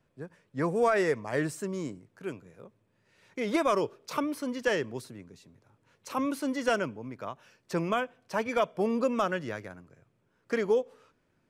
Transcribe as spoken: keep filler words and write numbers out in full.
여호와의 말씀이 그런 거예요. 이게 바로 참 선지자의 모습인 것입니다. 참 선지자는 뭡니까? 정말 자기가 본 것만을 이야기하는 거예요. 그리고